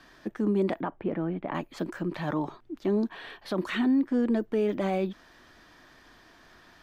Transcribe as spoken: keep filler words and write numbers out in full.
គឺមានតែ ten percent ដែលអាចសង្ឃឹមថារស់អញ្ចឹងសំខាន់គឺនៅពេលដែល